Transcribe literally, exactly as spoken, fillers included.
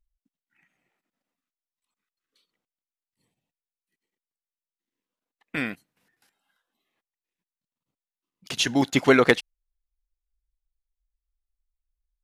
Mm. Che ci butti quello che